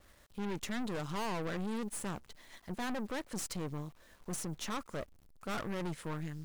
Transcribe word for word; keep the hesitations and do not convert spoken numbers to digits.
He returned to the hall where he had supped, and found a breakfast table with some chocolate got ready for him.